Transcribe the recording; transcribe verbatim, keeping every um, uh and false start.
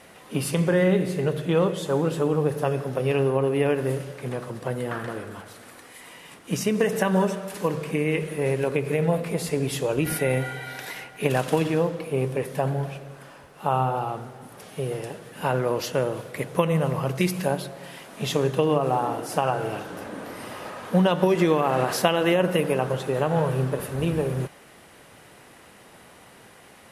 Y siempre, si no estoy yo, seguro, seguro que está mi compañero Eduardo Villaverde, que me acompaña una vez más. Y siempre estamos porque eh, lo que queremos es que se visualice el apoyo que prestamos a, eh, a los eh, que exponen, a los artistas y sobre todo a la sala de arte. Un apoyo a la sala de arte que la consideramos imprescindible.